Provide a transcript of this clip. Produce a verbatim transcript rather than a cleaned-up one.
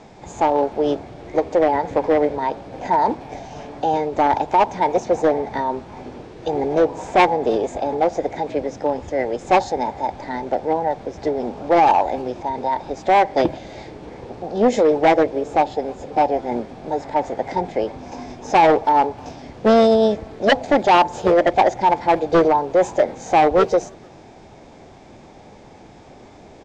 So we looked around for where we might come, and uh, at that time, this was in um, in the mid seventies, and most of the country was going through a recession at that time, but Roanoke was doing well, and we found out historically, usually weathered recessions better than most parts of the country. So um, we looked for jobs here, but that was kind of hard to do long distance, so we just